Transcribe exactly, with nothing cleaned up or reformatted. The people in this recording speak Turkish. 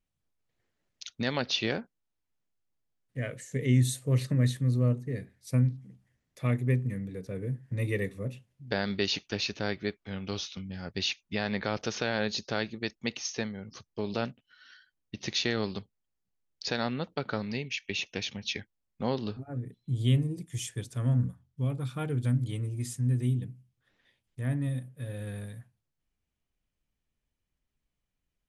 Ne maçı ya? Ya şu Eyüpspor'la maçımız vardı ya. Sen takip etmiyorsun bile tabii. Ne gerek var? Ben Beşiktaş'ı takip etmiyorum dostum ya. Beşik yani Galatasaray harici takip etmek istemiyorum. Futboldan bir tık şey oldum. Sen anlat bakalım neymiş Beşiktaş maçı? Ne oldu? Abi yenildik üç bir, tamam mı? Bu arada harbiden yenilgisinde değilim. Yani eee,